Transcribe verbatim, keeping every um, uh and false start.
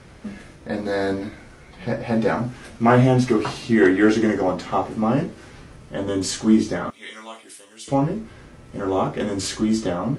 and then he head down. My hands go here, yours are going to go on top of mine, and then squeeze down. You interlock your fingers for me, interlock, and then squeeze down.